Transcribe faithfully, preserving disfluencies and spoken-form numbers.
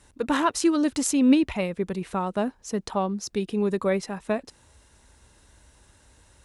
"But perhaps you will live to see me pay everybody, father," said Tom, speaking with a great effort.